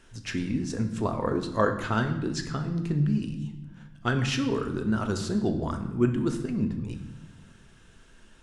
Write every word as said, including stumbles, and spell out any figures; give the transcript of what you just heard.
The trees and flowers are kind as kind can be. I'm sure that not a single one would do a thing to me.